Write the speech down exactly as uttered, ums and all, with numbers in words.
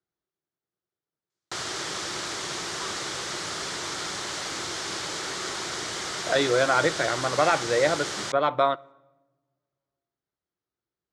ايوه انا عارفها يا عم، انا بلعب زيها بس مش بلعب بقى.